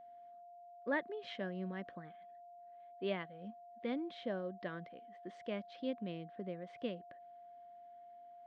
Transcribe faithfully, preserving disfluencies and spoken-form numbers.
Let me show you my plan." The Abbé then showed Dantès the sketch he had made for their escape.